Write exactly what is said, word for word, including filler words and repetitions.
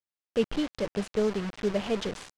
They peeped at this building through the hedges.